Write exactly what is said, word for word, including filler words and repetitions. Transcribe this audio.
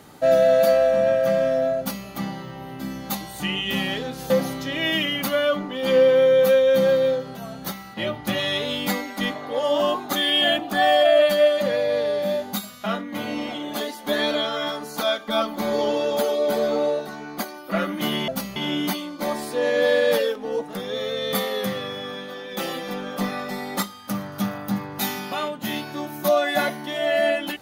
Se esse destino é o meu, eu tenho que compreender. A minha esperança acabou, pra mim você morrer. Maldito foi aquele